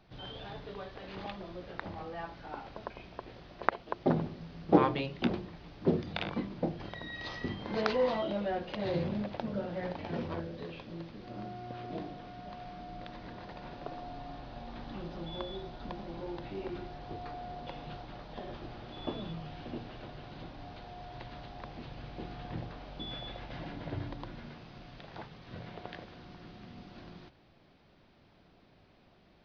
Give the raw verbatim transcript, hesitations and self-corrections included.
Bobby. They were on M L K. We'll go to Harris County Fire Edition.